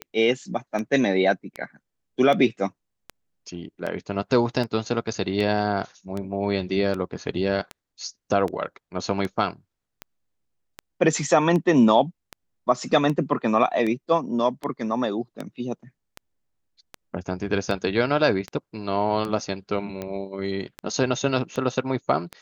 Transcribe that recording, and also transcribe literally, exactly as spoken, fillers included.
es bastante mediática. ¿Tú la has visto? Sí, la he visto. ¿No te gusta entonces lo que sería muy, muy en día, lo que sería Star Wars? No soy muy fan. Precisamente no, básicamente porque no la he visto, no porque no me gusten, fíjate. Bastante interesante. Yo no la he visto, no la siento muy, no sé, no sé, no suelo ser muy fan,